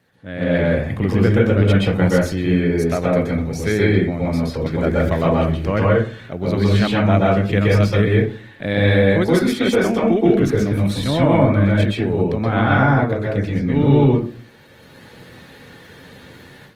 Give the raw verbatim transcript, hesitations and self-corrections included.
É, inclusive, até durante a conversa que estava tendo com você e com a nossa autoridade de falar de Vitória, alguns ouvintes já mandaram que querem saber é, coisas que já estão públicas, que não funcionam, né? Tipo, tomar água a cada quinze minutos.